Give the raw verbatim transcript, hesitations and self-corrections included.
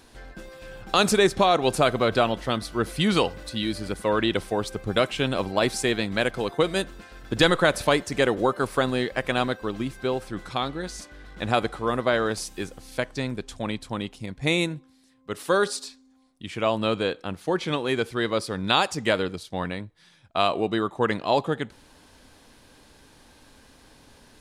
On today's pod, we'll talk about Donald Trump's refusal to use his authority to force the production of life-saving medical equipment, the Democrats' fight to get a worker-friendly economic relief bill through Congress, and how the coronavirus is affecting the twenty twenty campaign. But first, you should all know that, unfortunately, the three of us are not together this morning. Uh, we'll be recording all Crooked...